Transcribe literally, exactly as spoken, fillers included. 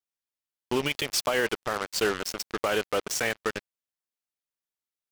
Bloomington's fire department service is provided by the San Bernardino